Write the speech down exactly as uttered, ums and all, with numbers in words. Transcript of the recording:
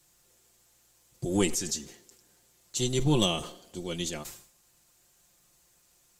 不为自己。进一步呢，如果你想